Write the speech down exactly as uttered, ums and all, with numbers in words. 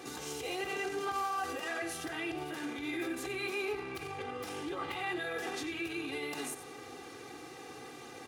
In love there is strength and beauty. Your energy is